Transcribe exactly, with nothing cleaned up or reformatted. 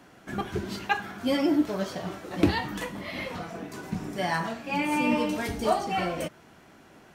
Ganyan ko siya. Yeah. Yeah. Okay. Cindy birthday okay. today.